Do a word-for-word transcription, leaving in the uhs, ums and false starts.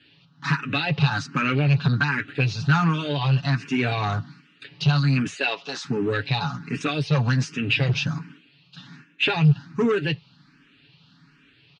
bypassed, but I want to come back because it's not all on F D R telling himself this will work out. It's also Winston Churchill. Sean, who are the